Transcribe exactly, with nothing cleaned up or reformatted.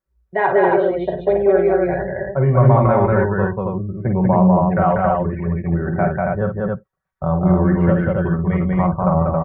that relationship when you were younger? I mean, my mom and I were very close. Single mom, mom, child, child, when we were attached. Yep, yep. Um, we were each other's main confidant.